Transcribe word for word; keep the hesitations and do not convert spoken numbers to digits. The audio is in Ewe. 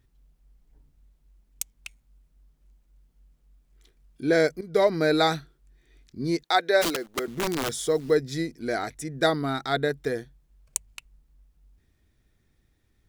Le ŋdɔ me la, nyi aɖe le gbe ɖum le sɔgbe dzi le ati dama aɖe te.